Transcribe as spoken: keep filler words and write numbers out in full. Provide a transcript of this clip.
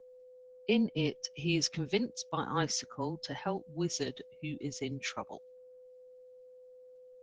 In it, he is convinced by Icicle to help Wizard, who is in trouble.